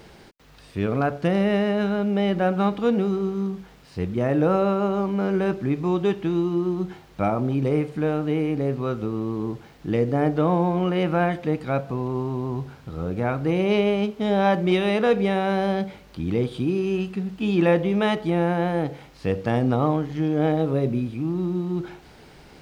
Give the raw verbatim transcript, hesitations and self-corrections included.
Sur la terre, mesdames entre nous, c'est bien l'homme le plus beau de tout. Parmi les fleurs et les oiseaux, les dindons, les vaches, les crapauds. Regardez, admirez-le bien, qu'il est chic, qu'il a du maintien. C'est un ange, un vrai bijou.